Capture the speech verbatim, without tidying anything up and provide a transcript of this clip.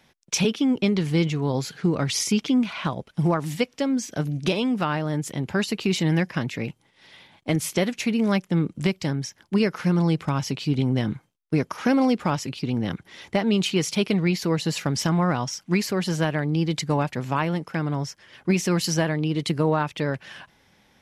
taking individuals who are seeking help, who are victims of gang violence and persecution in their country, instead of treating like them victims, we are criminally prosecuting them. We are criminally prosecuting them. That means she has taken resources from somewhere else, resources that are needed to go after violent criminals, resources that are needed to go after